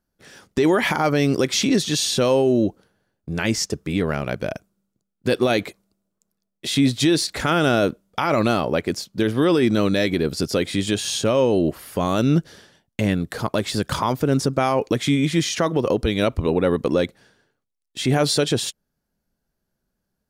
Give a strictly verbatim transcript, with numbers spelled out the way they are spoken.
They were having, like, she is just so nice to be around, I bet. That, like, she's just kind of, I don't know, like, it's, there's really no negatives. It's like, she's just so fun and, like, she's a confidence about, like, she, she struggled with opening it up or whatever, but, like, she has such a